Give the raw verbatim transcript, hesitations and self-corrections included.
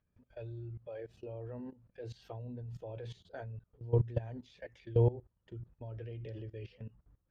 Well, biflorum is found in forests and woodlands at low to moderate elevation.